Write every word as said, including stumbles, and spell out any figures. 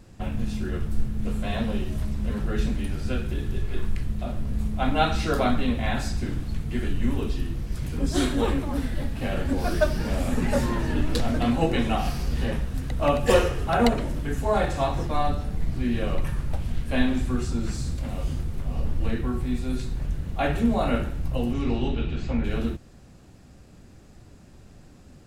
History of the family immigration visas. It, it, it, it, uh, I'm not sure if I'm being asked to give a eulogy to the sibling category. Uh, I'm, I'm hoping not. Okay. Uh, but I don't. Before I talk about the uh, families versus uh, uh, labor visas, I do want to allude a little bit to some of the other